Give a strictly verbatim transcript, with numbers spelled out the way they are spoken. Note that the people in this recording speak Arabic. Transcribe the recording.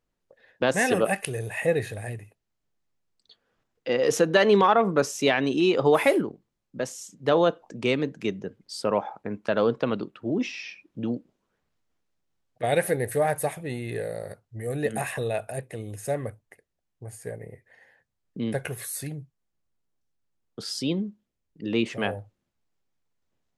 بس ماله بقى. الاكل الحرش العادي؟ آه، صدقني ما اعرف، بس يعني ايه، هو حلو. بس دوت جامد جدا الصراحة. انت لو انت ما دقتهوش دوق. عارف ان في واحد صاحبي آه، بيقول لي مم. احلى اكل سمك، بس يعني مم. تاكله في الصين. الصين؟ ليه اشمعنى؟ اه